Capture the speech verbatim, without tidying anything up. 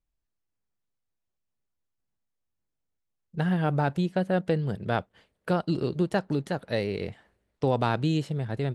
ได้ครับบาร์บี้ก็จะเป็นเหมือนแบบก็รู้รู้จักรู้จักไอตัวบาร์บี้ใช่ไหมครับที่มัน